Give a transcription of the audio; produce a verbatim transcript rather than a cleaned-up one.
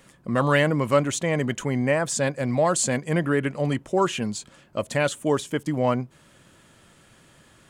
A memorandum of understanding between NavCent and MARCENT integrated only portions of Task Force fifty-one